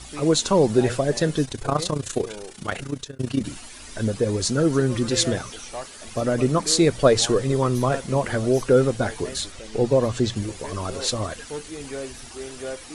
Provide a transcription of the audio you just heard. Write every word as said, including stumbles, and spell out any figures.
I was told that if I attempted to pass on foot, my head would turn giddy, and that there was no room to dismount, but I did not see a place where anyone might not have walked over backwards, or got off his mule on either side.